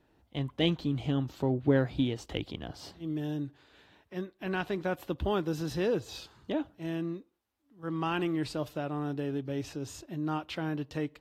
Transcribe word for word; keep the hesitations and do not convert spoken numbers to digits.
and thanking him for where he is taking us. Amen. And and I think that's the point. This is his. Yeah. And reminding yourself that on a daily basis and not trying to take